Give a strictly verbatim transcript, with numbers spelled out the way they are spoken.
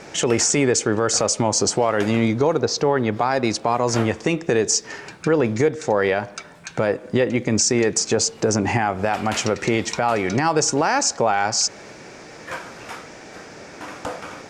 Actually see this reverse osmosis water. You know, you go to the store and you buy these bottles and you think that it's really good for you, but yet you can see it just doesn't have that much of a pH value. Now this last glass,